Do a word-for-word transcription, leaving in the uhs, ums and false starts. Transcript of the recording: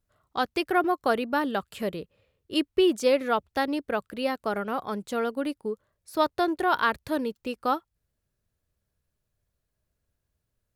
ଅତିକ୍ରମ କରିବା ଲକ୍ଷ୍ୟରେ ଇପିଜେଡ୍ ରପ୍ତାନି ପ୍ରକ୍ରିୟାକରଣ ଅଞ୍ଚଳଗୁଡ଼ିକୁ ସ୍ୱତନ୍ତ୍ର ଆର୍ଥନୀତିକ